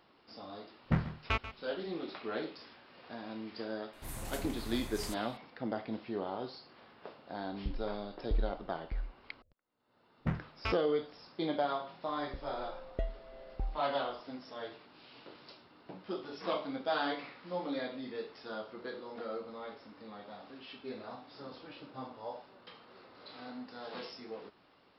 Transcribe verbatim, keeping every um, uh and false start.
side. So everything looks great, and uh, I can just leave this now, come back in a few hours, and uh, take it out the bag. So it's been about five, uh, five hours since I put the stuff in the bag. Normally I'd leave it uh, for a bit longer overnight, something like that, but it should be enough. So I'll switch the pump off, and uh, let's see what we